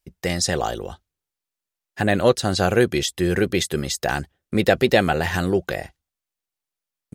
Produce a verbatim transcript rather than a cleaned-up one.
teen selailua. Hänen otsansa rypistyy rypistymistään, mitä pitemmälle hän lukee.